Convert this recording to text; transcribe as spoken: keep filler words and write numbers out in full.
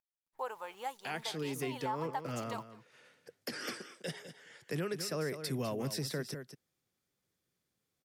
Actually, they don't. Um, they don't accelerate too well once they start to.